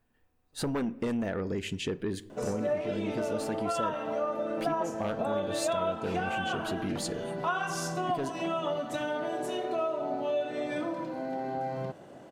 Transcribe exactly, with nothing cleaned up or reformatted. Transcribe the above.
someone in that relationship is going to be feeling, because just like you said, people aren't going to start out their relationships abusive. Because